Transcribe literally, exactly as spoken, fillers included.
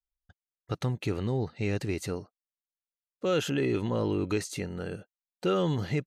Потом кивнул и ответил. «Пошли в малую гостиную. Там и